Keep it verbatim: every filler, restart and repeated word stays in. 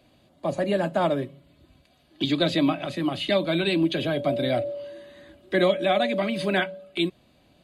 pasaría la tarde. Y yo creo que hace, hace demasiado calor y hay muchas llaves para entregar. Pero la verdad que para mí fue una